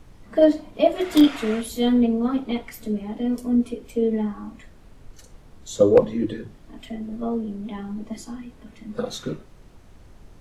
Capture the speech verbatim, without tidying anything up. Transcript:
Because if a teacher is standing right next to me, I don't want it too loud. So what do you do? I turn the volume down with the side button. That's good.